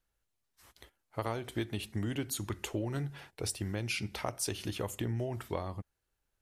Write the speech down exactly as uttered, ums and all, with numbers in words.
Harald wird nicht müde zu betonen, dass die Menschen tatsächlich auf dem Mond waren.